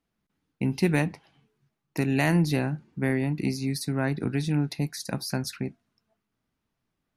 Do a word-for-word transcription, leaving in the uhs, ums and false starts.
In Tibet, the Lanzhou variant is used to write original texts of Sanskrit.